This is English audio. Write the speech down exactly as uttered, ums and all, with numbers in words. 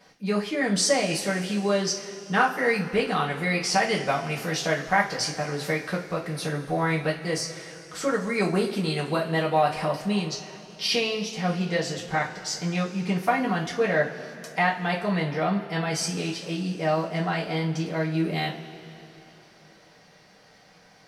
You'll hear him say sort of he was not very big on or very excited about when he first started practice. He thought it was very cookbook and sort of boring, but this sort of reawakening of what metabolic health means changed how he does his practice. And you you can find him on Twitter at Michael Mindrum, M I C H A E L M I N D R U M.